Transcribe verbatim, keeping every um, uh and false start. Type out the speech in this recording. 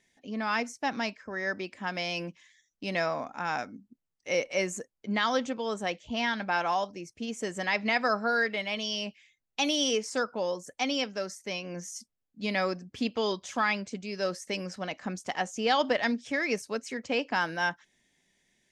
You know, I've spent my career becoming, you know, um, as knowledgeable as I can about all of these pieces. And I've never heard in any, any circles, any of those things, you know, people trying to do those things when it comes to S E L. But I'm curious, what's your take on the